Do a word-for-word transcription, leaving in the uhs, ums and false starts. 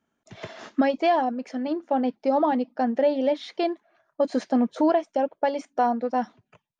Ma ei tea, miks on Infoneti omanik Andrei Leškin otsustanud suurest jalgpallist taanduda.